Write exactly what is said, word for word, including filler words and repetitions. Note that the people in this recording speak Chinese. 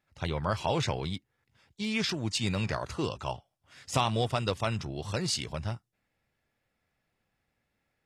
他有门好手艺，医术技能点特高，萨摩藩的藩主很喜欢他。